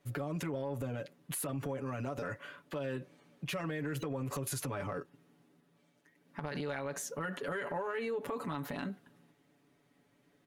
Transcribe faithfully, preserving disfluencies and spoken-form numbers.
I've gone through all of them at some point or another, but Charmander's the one closest to my heart. How about you, Alex? Or or, or are you a Pokemon fan?